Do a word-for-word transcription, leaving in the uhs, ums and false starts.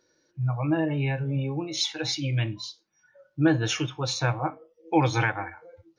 neɣ ma ara yaru yiwen isefra s yiman-is, ma d acu-t wassaɣ-a ur ẓriɣ ara.